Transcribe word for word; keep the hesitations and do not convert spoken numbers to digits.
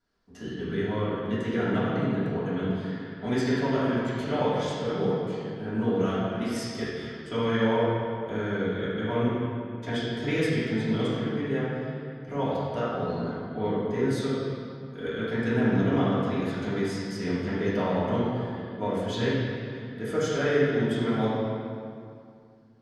tid och vi har lite grann varit inne på det, men om vi ska tala ut klarspråk, eh, några risker, så har jag, eh, jag jag har en, kanske tre stycken som jag skulle vilja prata om. Och dels så, eh, jag tänkte nämna dem alla tre så kan vi s- se om vi kan beta av dem var för sig. Det första är ett ord som jag har